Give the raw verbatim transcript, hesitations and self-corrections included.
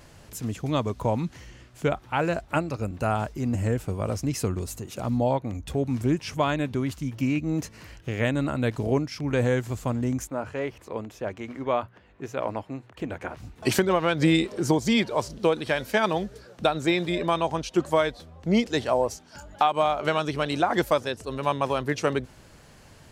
ziemlich Hunger bekommen. Für alle anderen da in Helfe war das nicht so lustig. Am Morgen toben Wildschweine durch die Gegend, rennen an der Grundschule Helfe von links nach rechts und ja, gegenüber ist ja auch noch ein Kindergarten. Ich finde immer, wenn man die so sieht aus deutlicher Entfernung, dann sehen die immer noch ein Stück weit niedlich aus. Aber wenn man sich mal in die Lage versetzt und wenn man mal so ein Wildschwein